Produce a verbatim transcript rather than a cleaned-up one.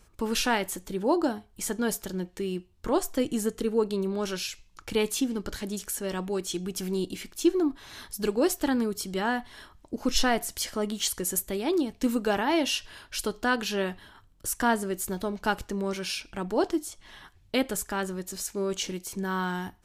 повышается тревога, и с одной стороны ты просто из-за тревоги не можешь креативно подходить к своей работе и быть в ней эффективным, с другой стороны у тебя ухудшается психологическое состояние, ты выгораешь, что также сказывается на том, как ты можешь работать, это сказывается в свою очередь на